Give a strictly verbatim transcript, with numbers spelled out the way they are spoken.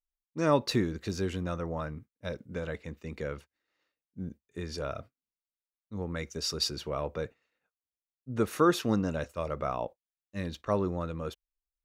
No, two, because there's another one at, that I can think of is uh will make this list as well. But the first one that I thought about, and it's probably one of the most